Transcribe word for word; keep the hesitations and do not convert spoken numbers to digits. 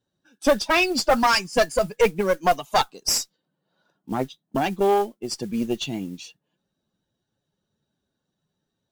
to change the mindsets of ignorant motherfuckers. My, my goal is to be the change.